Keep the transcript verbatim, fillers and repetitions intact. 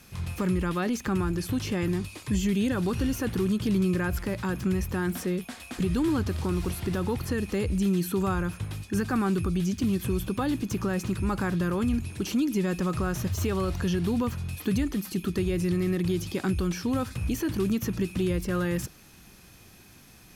Формировались команды случайно. В жюри работали сотрудники Ленинградской атомной станции. Придумал этот конкурс педагог ЦРТ Денис Уваров. За команду-победительницу выступали пятиклассник Макар Доронин, ученик девятого класса Всеволод Кожедубов, студент Института ядерной энергетики Антон Шуров и сотрудница предприятия эл а эс